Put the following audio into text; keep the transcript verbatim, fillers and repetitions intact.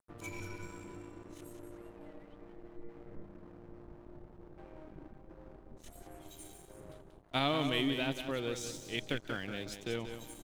Oh, maybe that's where this Aether Current is too.